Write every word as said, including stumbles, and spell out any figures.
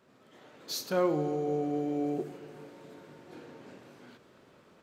استووا